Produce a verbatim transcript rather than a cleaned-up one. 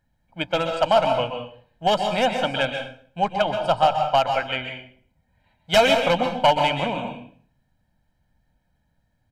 वितरण समारंभ व स्नेह संमेलन मोठ्या उत्साहात पार पडले। यावेळी प्रमुख पाहुणे म्हणून